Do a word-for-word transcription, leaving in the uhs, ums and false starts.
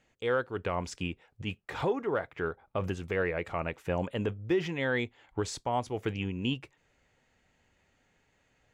Eric Radomski, the co-director of this very iconic film and the visionary responsible for the unique